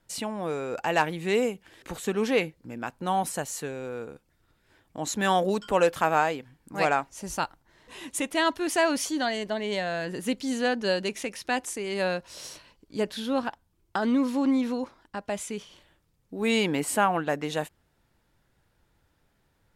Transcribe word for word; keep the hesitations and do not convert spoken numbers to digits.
euh, à l'arrivée pour se loger. Mais maintenant, ça se... on se met en route pour le travail. Ouais, voilà. C'est ça. C'était un peu ça aussi dans les, dans les euh, épisodes d'Ex-Expat. Il euh, y a toujours un nouveau niveau à passer. Oui, mais ça, on l'a déjà fait.